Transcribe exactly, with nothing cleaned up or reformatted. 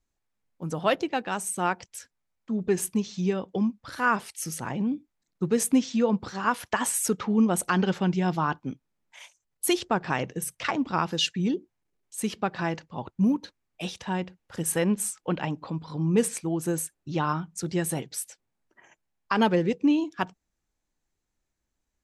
Unser heutiger Gast sagt, du bist nicht hier, um brav zu sein. Du bist nicht hier, um brav das zu tun, was andere von dir erwarten. Sichtbarkeit ist kein braves Spiel. Sichtbarkeit braucht Mut, Echtheit, Präsenz und ein kompromissloses Ja zu dir selbst. Annabel Whitney hat